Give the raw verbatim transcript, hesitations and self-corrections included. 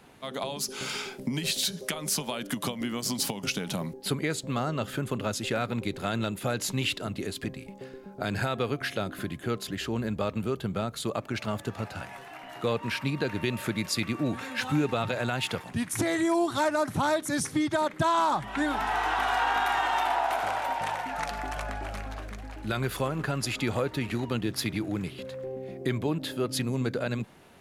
aus nicht ganz so weit gekommen, wie wir es uns vorgestellt haben. Zum ersten Mal nach fünfunddreißig Jahren geht Rheinland-Pfalz nicht an die S P D. Ein herber Rückschlag für die kürzlich schon in Baden-Württemberg so abgestrafte Partei. Gordon Schnieder gewinnt für die C D U. Spürbare Erleichterung. Die C D U Rheinland-Pfalz ist wieder da! Lange freuen kann sich die heute jubelnde C D U nicht. Im Bund wird sie nun mit einem